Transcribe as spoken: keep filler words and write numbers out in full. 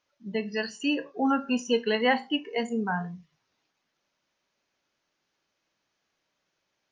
d'exercir un ofici eclesiàstic és invàlid.